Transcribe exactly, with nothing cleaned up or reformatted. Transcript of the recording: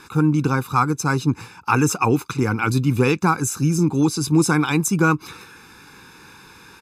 können die drei Fragezeichen alles aufklären. Also die Welt da ist riesengroß. Es muss ein einziger